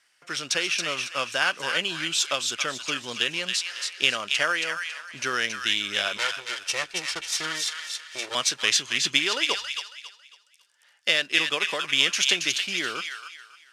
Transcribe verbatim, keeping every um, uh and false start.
representation of, of that or any use of the term Cleveland Indians in Ontario during the uh, American League Championship Series. He wants it basically to be illegal. And it'll go to court. It'll be interesting to hear